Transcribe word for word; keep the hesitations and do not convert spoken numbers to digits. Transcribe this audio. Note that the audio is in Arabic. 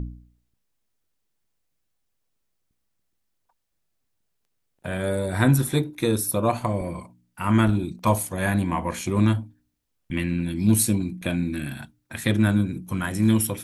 آه، هانز فليك الصراحة عمل طفرة يعني مع برشلونة. من موسم كان آه، آخرنا كنا عايزين نوصل